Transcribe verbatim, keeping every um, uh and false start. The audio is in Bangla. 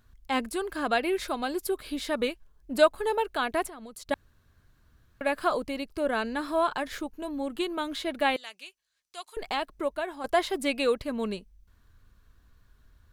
একজন খাবারের সমালোচক হিসাবে, যখন আমার কাঁটা চামচটা রাখা অতিরিক্ত রান্না হওয়া আর শুকনো মুরগির মাংসের গায়ে লাগে, তখন এক প্রকার হতাশা জেগে ওঠে মনে।